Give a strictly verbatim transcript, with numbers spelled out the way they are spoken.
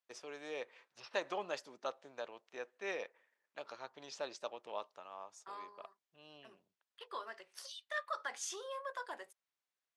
で、それで実際どんな人歌ってんだろうってやって、なんか確認したりしたことはあったな、そういえば。ああ。うでも、ん。結構なんか聞いたことなんか シーエム とかで